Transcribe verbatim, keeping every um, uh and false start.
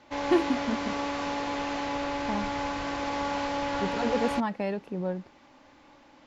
صح. بتقول بتسمع كايروكي برضو.